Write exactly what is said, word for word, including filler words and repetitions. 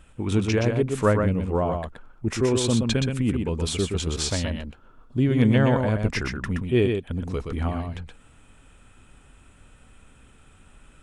It was a jagged fragment of rock which rose some ten feet above the surface of the sand, leaving a narrow aperture between it and the cliff behind.